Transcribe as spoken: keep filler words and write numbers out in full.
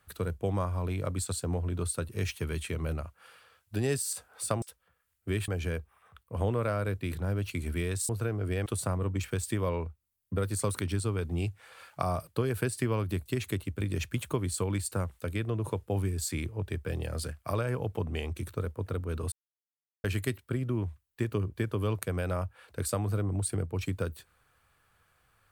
ktoré pomáhali, aby sa sem mohli dostať ešte väčšie mená. Dnes samozrejme vieme, že honoráre tých najväčších hviezd, samozrejme viem, to sám robíš festival Bratislavské jazzové dni a to je festival, kde tiež, keď ti príde špičkový solista, tak jednoducho povie si o tie peniaze, ale aj o podmienky, ktoré potrebuje dostať. Takže keď prídu tieto, tieto veľké mená, tak samozrejme musíme počítať